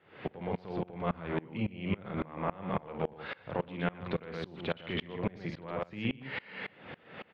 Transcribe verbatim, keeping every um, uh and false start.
pomocou pomáhajú iným mamám alebo rodinám, ktoré sú v ťažkej životnej situácii.